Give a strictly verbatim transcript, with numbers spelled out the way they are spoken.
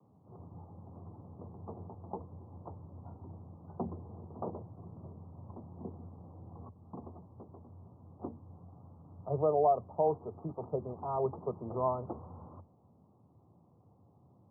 I've read a lot of posts of people taking hours to put these on.